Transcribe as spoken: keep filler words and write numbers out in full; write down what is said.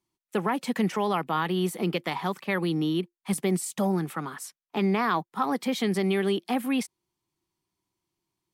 The right to control our bodies and get the health care we need has been stolen from us. And now, politicians in nearly every